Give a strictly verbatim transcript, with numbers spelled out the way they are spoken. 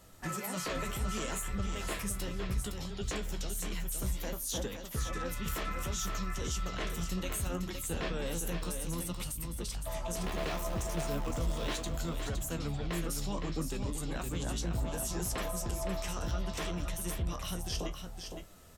Du willst noch schnell weg von die ersten Dreckskiste in der Hintergrund Töpfe, dass sie jetzt das Fett steckt. Du willst mich von der Flasche konnte ich mal einfach den Dexter und Mixer, aber er ist ein kostenloser Plastik. Das mit dem Nerven hast du selber, doch wo echt im Club Rap seine Mumie das vor und der Nutzer nervt mich nicht. Das hier ist ganz das mit K, Hand Training, kannst du nicht mal Hand schlägt.